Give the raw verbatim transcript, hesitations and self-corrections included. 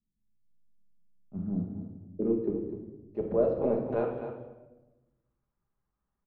Ujú. Pero que, que puedas conectar